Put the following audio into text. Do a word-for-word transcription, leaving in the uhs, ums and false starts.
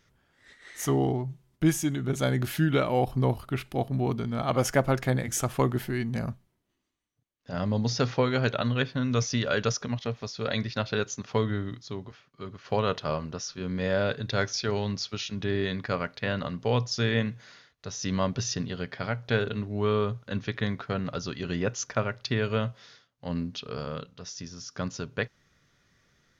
so ein bisschen über seine Gefühle auch noch gesprochen wurde, ne? Aber es gab halt keine extra Folge für ihn, ja. Ja, man muss der Folge halt anrechnen, dass sie all das gemacht hat, was wir eigentlich nach der letzten Folge so gef- äh, gefordert haben, dass wir mehr Interaktion zwischen den Charakteren an Bord sehen, dass sie mal ein bisschen ihre Charakter in Ruhe entwickeln können, also ihre Jetzt-Charaktere und äh, dass dieses ganze Back